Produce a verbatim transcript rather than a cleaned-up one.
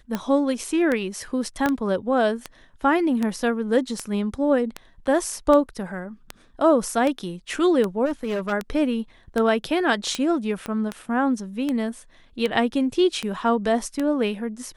the holy Ceres, whose temple it was, finding her so religiously employed, thus spoke to her. O Psyche, truly worthy of our pity, though I cannot shield you from the frowns of Venus, yet I can teach you how best to allay her displeasure.